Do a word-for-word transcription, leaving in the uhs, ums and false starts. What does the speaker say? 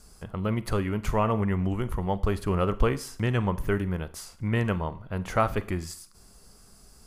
And let me tell you, in Toronto, when you're moving from one place to another place, minimum thirty minutes. Minimum. And traffic is